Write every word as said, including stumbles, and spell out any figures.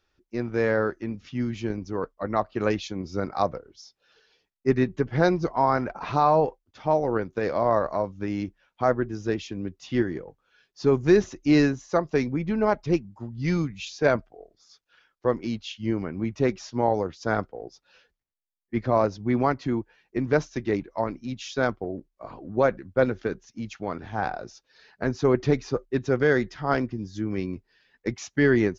in their infusions or inoculations than others. It, it depends on how tolerant they are of the hybridization material. So this is something, we do not take huge samples from each human. We take smaller samples because we want to investigate on each sample uh, what benefits each one has. And so it takes, it's a very time-consuming experience